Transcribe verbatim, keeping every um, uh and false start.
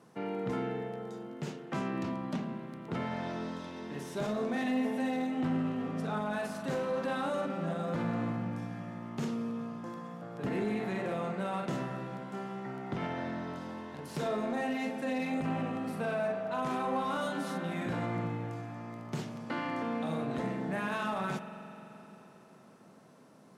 There's so many things I still don't know. Believe it or not. And so many things that I once knew. Only now I